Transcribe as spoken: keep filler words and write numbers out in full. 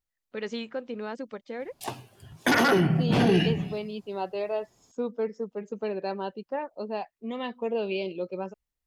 Pero sí, continúa súper chévere. Sí, es buenísima, de verdad, súper, súper, súper dramática. O sea, no me acuerdo bien lo que pasa,